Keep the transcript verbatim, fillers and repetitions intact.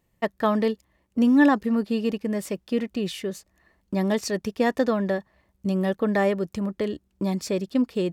അക്കൗണ്ടിൽ നിങ്ങൾ അഭിമുഖീകരിക്കുന്ന സെക്യൂരിറ്റി ഇഷ്യൂസ് ഞങ്ങൾ ശ്രദ്ധിക്കാത്തതോണ്ട് നിങ്ങൾക്കുണ്ടായ ബുദ്ധിമുട്ടിൽ ഞാൻ ശരിക്കും ഖേദിക്കുന്നു.